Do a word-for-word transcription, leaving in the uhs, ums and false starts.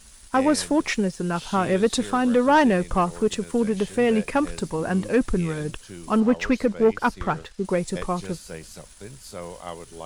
I was fortunate enough, however, to find a rhino path which afforded a fairly comfortable and open road on which we could walk upright the greater part of